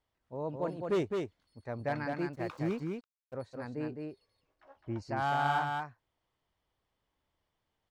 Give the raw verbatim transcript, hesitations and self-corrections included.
Oh, pon I B. Mudah-mudahan nanti, nanti jadi, jadi terus, terus nanti bisa